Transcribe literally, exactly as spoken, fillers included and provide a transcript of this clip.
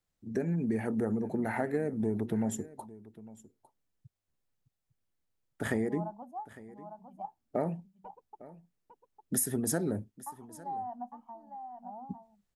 جدا بيحبوا يعملوا كل حاجة ب- بتناسق. اللي تخيلي. ورا جوزها. اه، بس في المسلة. احلى ما في الحياه. اه.